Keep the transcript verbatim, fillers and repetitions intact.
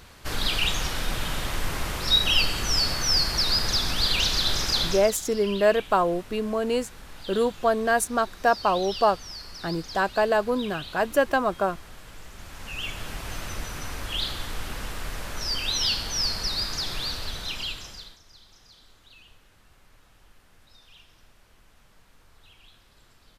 Gas cylinder पावोवपी मनीस रु. पन्नास मागता पावोवपाक आनी ताका लागून नाकाच जाता म्हाका.